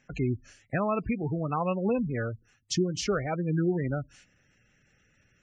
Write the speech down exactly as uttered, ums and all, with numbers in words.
and a lot of people who went out on a limb here to ensure having a new arena